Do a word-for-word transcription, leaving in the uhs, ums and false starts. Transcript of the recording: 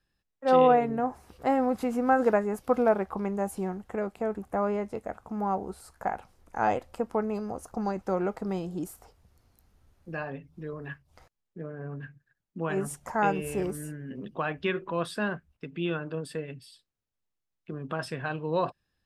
Pero Chévere. bueno, eh, muchísimas gracias por la recomendación. Creo que ahorita voy a llegar como a buscar, a ver qué ponemos como de todo lo que me dijiste. Dale, de una, de una, de una. Bueno, Descanses. em, cualquier cosa te pido entonces que me pases algo vos.